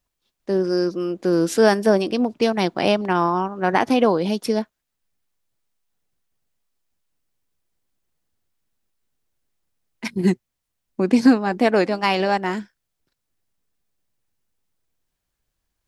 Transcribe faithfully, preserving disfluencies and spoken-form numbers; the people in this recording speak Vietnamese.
Từ từ xưa đến giờ những cái mục tiêu này của em nó nó đã thay đổi hay chưa? Mục tiêu mà theo đuổi theo ngày luôn á?